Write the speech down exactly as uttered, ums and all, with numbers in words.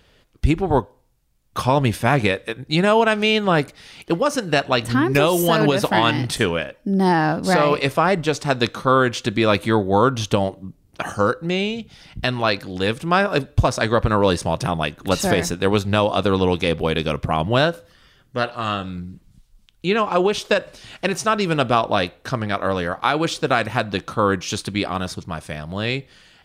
people were calling me faggot. And you know what I mean? Like, it wasn't that like Times no so one was different. onto it. No, right. So if I just had the courage to be like, your words don't hurt me, and like lived my life. Plus, I grew up in a really small town. Like, let's sure. face it, there was no other little gay boy to go to prom with. But, um, you know, I wish that, and it's not even about like coming out earlier. I wish that I'd had the courage just to be honest with my family